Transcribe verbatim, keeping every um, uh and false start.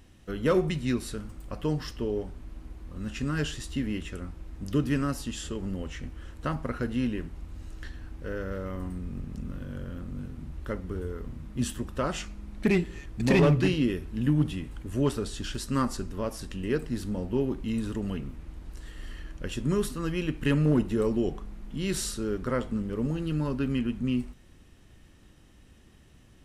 Я убедился о том, что начиная с шести вечера до двенадцати часов ночи там проходили э, э, как бы инструктаж. Три, молодые три. люди в возрасте шестнадцать-двадцать лет из Молдовы и из Румынии. Значит, мы установили прямой диалог и с гражданами Румынии, молодыми людьми,